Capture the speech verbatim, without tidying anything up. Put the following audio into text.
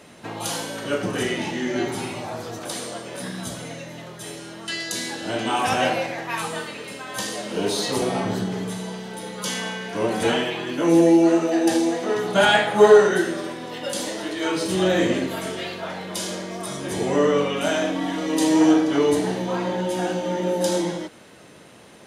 to please you. And my back is sore from bending over backward to just lay the world at your door.